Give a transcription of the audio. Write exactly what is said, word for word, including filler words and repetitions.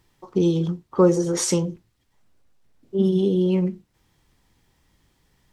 e coisas assim. E